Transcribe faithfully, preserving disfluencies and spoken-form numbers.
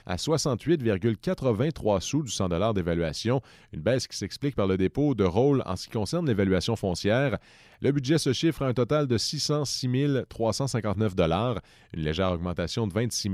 à soixante-huit virgule quatre-vingt-trois sous du cent dollars d'évaluation, une baisse qui s'explique par le dépôt de rôle en ce qui concerne l'évaluation foncière. Le budget se chiffre à un total de six cent six mille trois cent cinquante-neuf dollars, une légère augmentation de vingt-six